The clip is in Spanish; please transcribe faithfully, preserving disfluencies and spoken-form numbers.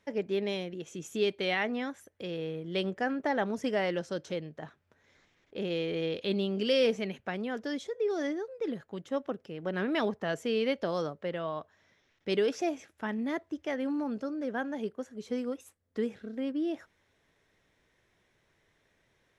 que tiene diecisiete años, eh, le encanta la música de los ochenta, eh, en inglés, en español, todo. Y yo digo, ¿de dónde lo escuchó? Porque, bueno, a mí me gusta, sí, de todo, pero, pero ella es fanática de un montón de bandas y cosas que yo digo, esto es re viejo.